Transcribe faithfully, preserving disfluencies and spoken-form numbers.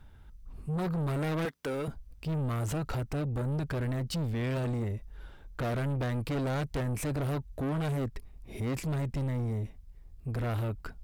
मग मला वाटतं की माझं खातं बंद करण्याची वेळ आली आहे, कारण बँकेला त्यांचे ग्राहक कोण आहेत हेच माहिती नाहीये. ग्राहक